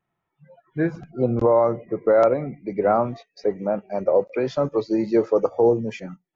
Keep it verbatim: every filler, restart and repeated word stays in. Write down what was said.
This involved preparing the ground segment and the operational procedure for the whole mission.